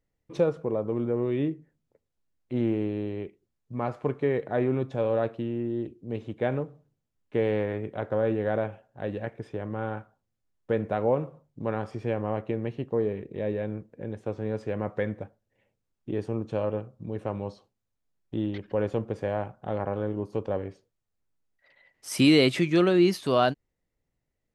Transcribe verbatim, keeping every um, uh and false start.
luchas por la W W E y más porque hay un luchador aquí mexicano que acaba de llegar a- allá que se llama Pentagón. Bueno, así se llamaba aquí en México y, y allá en, en Estados Unidos se llama Penta y es un luchador muy famoso y por eso empecé a, a agarrarle el gusto otra vez. Sí, de hecho yo lo he visto.